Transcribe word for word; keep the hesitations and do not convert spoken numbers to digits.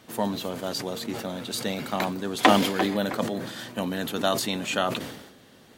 Performance by Vasilevsky tonight, just staying calm. There was times where he went a couple, you know, minutes without seeing a shot.